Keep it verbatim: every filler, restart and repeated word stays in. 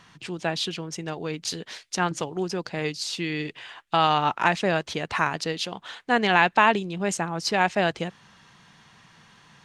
住在市中心的位置，这样走路就可以去呃埃菲尔铁塔这种。那你来巴黎，你会想要去埃菲尔铁塔？